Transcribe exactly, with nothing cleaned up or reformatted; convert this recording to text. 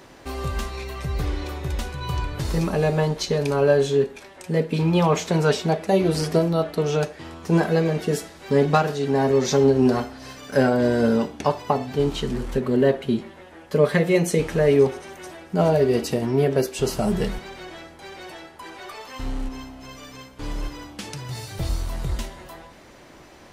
W tym elemencie należy lepiej nie oszczędzać na kleju, ze względu na to, że ten element jest najbardziej narażony na e, odpadnięcie, dlatego lepiej trochę więcej kleju, no ale wiecie, nie bez przesady.